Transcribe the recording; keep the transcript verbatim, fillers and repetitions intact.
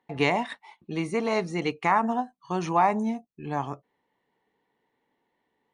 guerre, les élèves et les cadres rejoignent leur